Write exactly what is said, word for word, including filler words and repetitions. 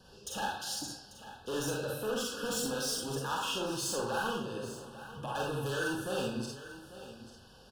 text is that the first Christmas was actually surrounded by the very things